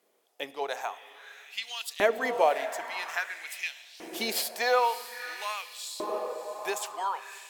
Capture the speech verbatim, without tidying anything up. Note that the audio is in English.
and go to hell. He wants everybody to be in heaven with him. He still loves this world.